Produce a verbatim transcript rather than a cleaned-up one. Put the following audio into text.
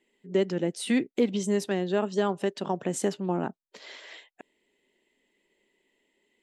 d'aide là-dessus et le business manager vient en fait te remplacer à ce moment-là.